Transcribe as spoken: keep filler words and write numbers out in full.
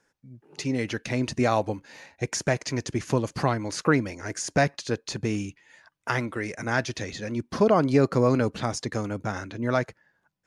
teenager came to the album expecting it to be full of primal screaming. I expected it to be angry and agitated. And you put on Yoko Ono, Plastic Ono Band, and you're like,